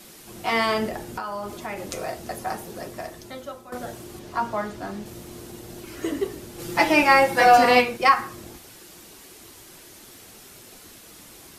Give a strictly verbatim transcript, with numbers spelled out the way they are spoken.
and I'll try to do it as fast as I could. And she'll force us. I'll force them. Okay guys, so like today, yeah.